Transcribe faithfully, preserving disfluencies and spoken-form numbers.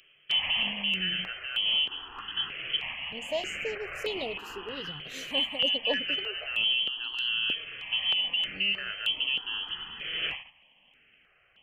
優しさが癖になるとすごいじゃん。なんか分かんない。